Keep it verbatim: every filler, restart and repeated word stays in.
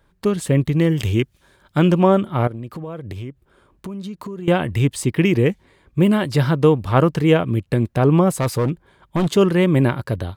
ᱩᱛᱛᱚᱨ ᱥᱮᱱᱴᱤᱱᱮᱞ ᱰᱷᱤᱯ, ᱟᱱᱫᱟᱢᱟᱱ ᱟᱨ ᱱᱤᱠᱳᱵᱚᱨ ᱰᱷᱤᱯ ᱯᱩᱸᱡᱤ ᱠᱚ ᱨᱮᱭᱟᱜ ᱰᱷᱤᱯ ᱥᱤᱠᱲᱤ ᱨᱮ ᱢᱮᱱᱟᱜ ᱡᱟᱦᱟᱸ ᱫᱚ ᱵᱷᱟᱨᱚᱛ ᱨᱮᱭᱟᱜ ᱢᱤᱫᱴᱟᱝ ᱛᱟᱞᱢᱟ ᱥᱟᱥᱚᱱ ᱚᱧᱪᱚᱞ ᱨᱮ ᱢᱮᱱᱟᱜ ᱟᱠᱟᱫᱟ ᱾